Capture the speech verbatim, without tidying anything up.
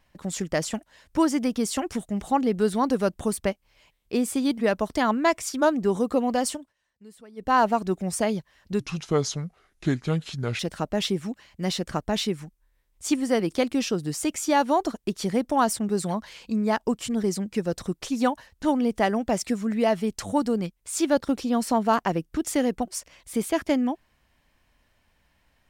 consultation, posez des questions pour comprendre les besoins de votre prospect et essayez de lui apporter un maximum de recommandations. Ne soyez pas avare de conseils. De toute façon, quelqu'un qui n'achètera pas chez vous, n'achètera pas chez vous. Si vous avez quelque chose de sexy à vendre et qui répond à son besoin, il n'y a aucune raison que votre client tourne les talons parce que vous lui avez trop donné. Si votre client s'en va avec toutes ses réponses, c'est certainement